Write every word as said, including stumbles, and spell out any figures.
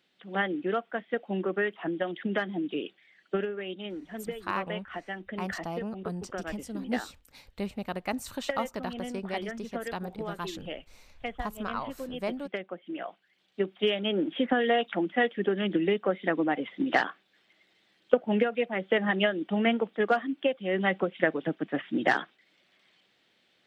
동안 유럽가스 공급을 잠정 중단한 뒤 Norwegen 현재 유럽의 가장 큰 가스 공급국가가 됐습니다. Die habe ich mir gerade ganz frisch ausgedacht, deswegen werde ich dich jetzt damit überraschen. Pass mal auf, wenn du 육지에는 시설 내 경찰 주둔을 늘릴 것이라고 말했습니다. 또 공격이 발생하면 동맹국들과 함께 대응할 것이라고 덧붙였습니다.